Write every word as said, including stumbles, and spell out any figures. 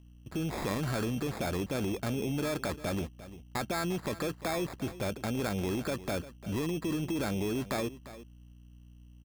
शेण हाडून ते सारयताली आनी उमऱ्यार काडटाली. आतां आमी फकत टायल्स पुसतात आनी रांगोळी काडटात, जेणे करून ती रांगोळी टायल्स